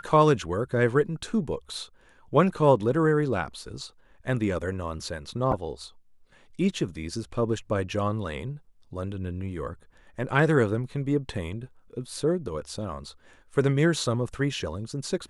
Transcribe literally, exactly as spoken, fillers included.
college work, I have written two books, one called Literary Lapses and the other Nonsense Novels. Each of these is published by John Lane, London and New York, and either of them can be obtained, absurd though it sounds, for the mere sum of three shillings and sixpence.